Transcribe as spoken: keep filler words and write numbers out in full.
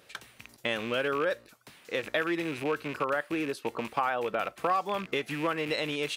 and let it rip. If everything is working correctly, this will compile without a problem. If you run into any issues,